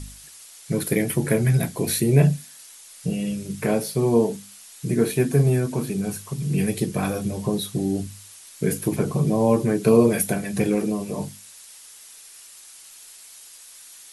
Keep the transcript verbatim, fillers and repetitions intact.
me gustaría enfocarme en la cocina. En caso, digo, sí he tenido cocinas con- bien equipadas, ¿no? Con su estufa con horno y todo. Honestamente, el horno no.